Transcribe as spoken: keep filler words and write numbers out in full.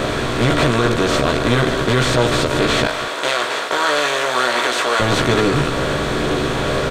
You can live this life. You're, you're self-sufficient. Yeah, I was getting